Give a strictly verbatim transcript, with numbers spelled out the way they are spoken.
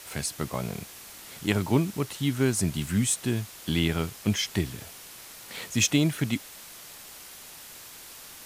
fest begonnen. Ihre Grundmotive sind die Wüste, Leere und Stille. Sie stehen für die